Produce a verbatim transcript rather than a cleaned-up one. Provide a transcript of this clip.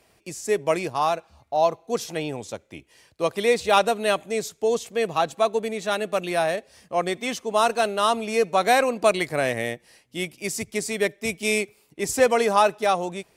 इससे बड़ी हार और कुछ नहीं हो सकती। तो अखिलेश यादव ने अपनी इस पोस्ट में भाजपा को भी निशाने पर लिया है और नीतीश कुमार का नाम लिए बगैर उन पर लिख रहे हैं कि इसी किसी व्यक्ति की इससे बड़ी हार क्या होगी।